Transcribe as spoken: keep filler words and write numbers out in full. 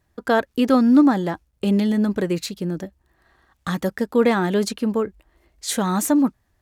ക്കാർ ഇതൊന്നുമല്ല എന്നിൽ നിന്നും പ്രതീക്ഷിക്കുന്നത്. അതൊക്കെക്കൂടെ ആലോചിക്കുമ്പോൾ ശ്വാസം മുട്ട്